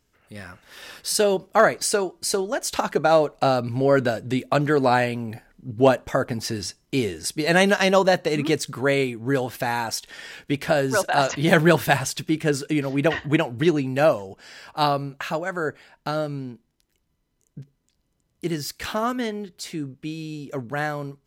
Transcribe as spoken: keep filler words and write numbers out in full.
Yeah. So, all right. So, so let's talk about um, more the, the underlying what Parkinson's is. And I know, I know that, that it gets gray real fast because, real fast. Uh, yeah, real fast because, you know, we don't, we don't really know. Um, however, um, it is common to be around